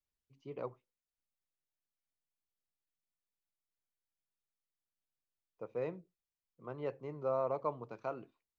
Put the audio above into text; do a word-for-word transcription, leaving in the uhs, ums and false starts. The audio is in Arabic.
كتير قوي. انت فاهم؟ تمانية اتنين ده رقم متخلف.